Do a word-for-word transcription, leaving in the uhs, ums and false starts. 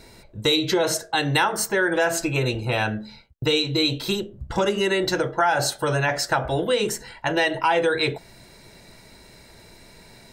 They just announced they're investigating him. They they keep putting it into the press for the next couple of weeks, and then either it